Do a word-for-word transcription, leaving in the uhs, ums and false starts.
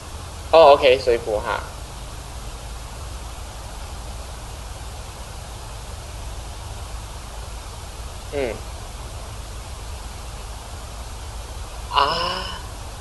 哦 ，OK， 水果哈。嗯。啊，